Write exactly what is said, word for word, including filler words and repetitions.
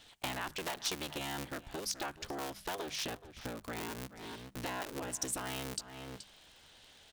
And after that, she began her postdoctoral fellowship program that was designed